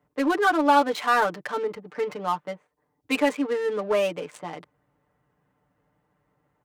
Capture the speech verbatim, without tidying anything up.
They would not allow the child to come into the printing office, because he was in the way, they said.